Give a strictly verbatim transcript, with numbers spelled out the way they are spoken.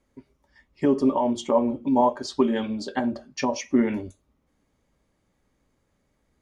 Hilton Armstrong, Marcus Williams, and Josh Boone.